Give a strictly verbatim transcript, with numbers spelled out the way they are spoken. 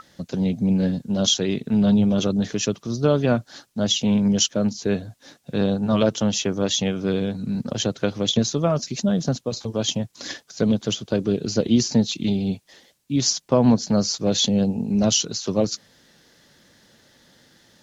Na terenie gminy naszej no nie ma żadnych ośrodków zdrowia. Nasi mieszkańcy no leczą się właśnie w ośrodkach właśnie suwalskich. No i w ten sposób właśnie chcemy też tutaj by zaistnieć i, i wspomóc nas właśnie nasz suwalski